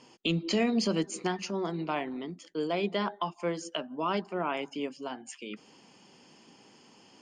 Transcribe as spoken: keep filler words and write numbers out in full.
In terms of its natural environment, Lleida offers a wide variety of landscape.